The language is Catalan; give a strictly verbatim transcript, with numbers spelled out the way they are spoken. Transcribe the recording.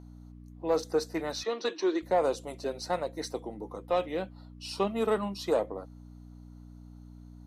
Les destinacions adjudicades mitjançant aquesta convocatòria són irrenunciables.